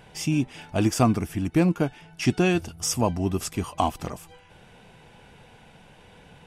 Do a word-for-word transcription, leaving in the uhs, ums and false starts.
Си Александр Филипенко читает свободовских авторов.